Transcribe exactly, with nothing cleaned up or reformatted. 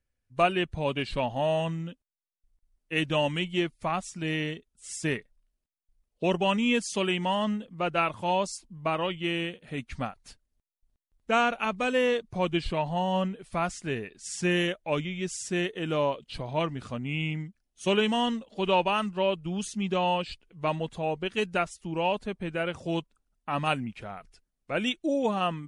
بله پادشاهان، ادامه فصل سه. قربانی سلیمان و درخواست برای حکمت. در اول پادشاهان فصل سه آیه سه الی چهار می‌خوانیم: سلیمان خداوند را دوست می داشت و مطابق دستورات پدر خود عمل می کرد، ولی او هم